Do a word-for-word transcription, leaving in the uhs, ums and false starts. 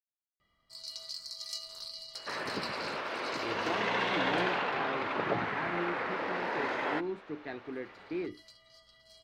To calculate this.